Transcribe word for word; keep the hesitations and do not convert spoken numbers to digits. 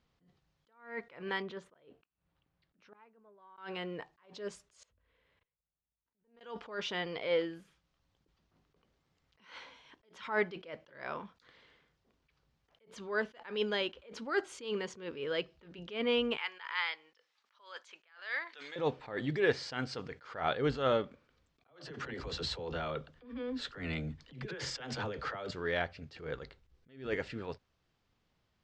dark and then just like drag them along. And I just, the middle portion is, it's hard to get through. It's worth, I mean, like, it's worth seeing this movie. Like, the beginning and the end pull it together. The middle part, you get a sense of the crowd. It was a, I would say pretty close to sold out mm-hmm. screening. You get a sense of how the crowds were reacting to it. Like, maybe like a few people